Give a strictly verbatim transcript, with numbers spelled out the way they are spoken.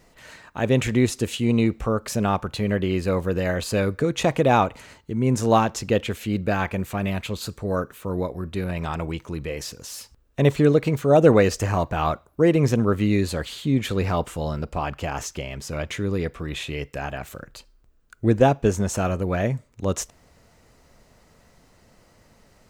I've introduced a few new perks and opportunities over there, so go check it out. It means a lot to get your feedback and financial support for what we're doing on a weekly basis. And if you're looking for other ways to help out, ratings and reviews are hugely helpful in the podcast game, so I truly appreciate that effort. With that business out of the way, let's